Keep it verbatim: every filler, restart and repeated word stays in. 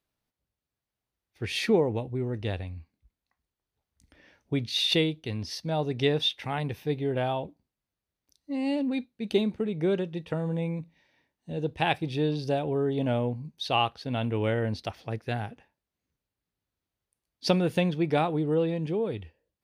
for sure what we were getting. We'd shake and smell the gifts, trying to figure it out. And we became pretty good at determining uh, the packages that were, you know, socks and underwear and stuff like that. Some of the things we got, we really enjoyed.